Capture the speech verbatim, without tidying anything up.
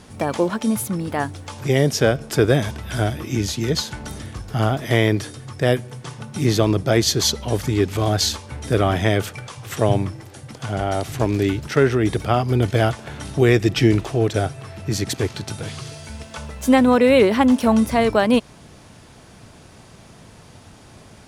다고 확인했습니다. The answer to that uh, is yes, uh, and that is on the basis of the advice that I have from uh, from the Treasury Department about where the June quarter is expected to be. 지난 월요일 한 경찰관이